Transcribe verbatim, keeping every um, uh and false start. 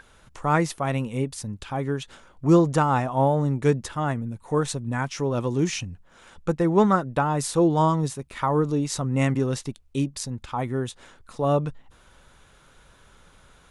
Prize-fighting apes and tigers will die all in good time in the course of natural evolution, but they will not die so long as the cowardly, somnambulistic apes and tigers club